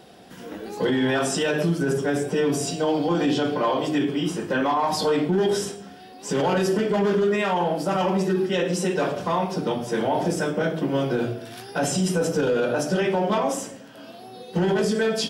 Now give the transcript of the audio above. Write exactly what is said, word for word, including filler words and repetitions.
Oui, merci à tous d'être restés aussi nombreux déjà pour la remise des prix. C'est tellement rare sur les courses. C'est vraiment l'esprit qu'on veut donner en faisant la remise des prix à dix-sept heures trente. Donc c'est vraiment très sympa que tout le monde assiste à cette, à cette récompense. Pour résumer un petit